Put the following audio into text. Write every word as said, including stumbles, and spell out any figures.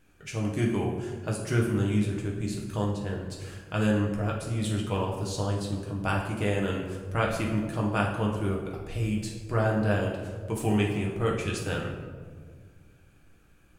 on Google has driven the user to a piece of content, and then perhaps the user has gone off the site and come back again, and perhaps even come back on through a, a paid brand ad before making a purchase then.